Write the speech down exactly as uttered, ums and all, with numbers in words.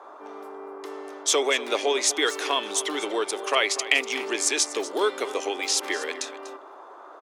So when the Holy Spirit comes through the words of Christ and you resist the work of the Holy Spirit,